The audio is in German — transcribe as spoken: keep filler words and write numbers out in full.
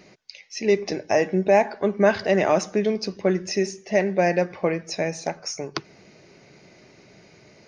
Sie lebt in Altenberg und macht eine Ausbildung zur Polizistin bei der Polizei Sachsen.